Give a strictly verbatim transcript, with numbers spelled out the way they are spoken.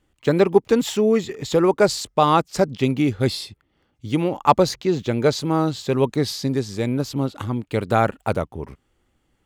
چنٛدرٛگُپتن سوٗزۍ سیٚلیٛوکسس پانژھ ہتھ جنٛگی ہسہِ، یِمو اپس کِس جنٛگس منٛز سیلیوکس سٕنٛدِس زینٛنس منٛز اَہم کِردار ادا کوٚر۔